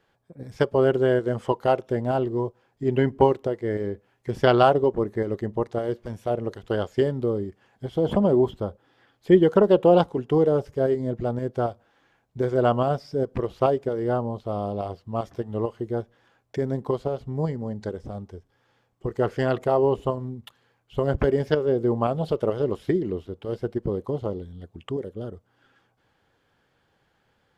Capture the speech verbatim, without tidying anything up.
ese poder de, de enfocarte en algo y no importa que, que sea largo porque lo que importa es pensar en lo que estoy haciendo y eso, eso me gusta. Sí, yo creo que todas las culturas que hay en el planeta, desde la más eh, prosaica, digamos, a las más tecnológicas, tienen cosas muy, muy interesantes, porque al fin y al cabo son, son experiencias de, de humanos a través de los siglos, de todo ese tipo de cosas en la cultura, claro.